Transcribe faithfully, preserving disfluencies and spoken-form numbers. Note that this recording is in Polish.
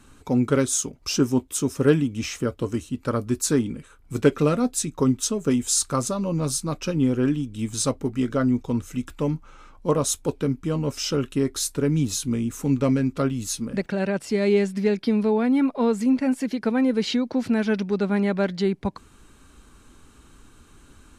Kongresu Przywódców Religii Światowych i Tradycyjnych. W deklaracji końcowej wskazano na znaczenie religii w zapobieganiu konfliktom oraz potępiono wszelkie ekstremizmy i fundamentalizmy. Deklaracja jest wielkim wołaniem o zintensyfikowanie wysiłków na rzecz budowania bardziej pokojowych